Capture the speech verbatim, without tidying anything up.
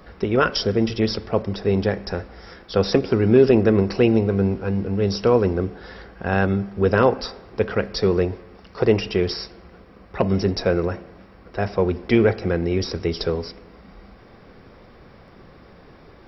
that you actually have introduced a problem to the injector. So simply removing them and cleaning them and, and, and reinstalling them um, without the correct tooling could introduce problems internally. Therefore, we do recommend the use of these tools.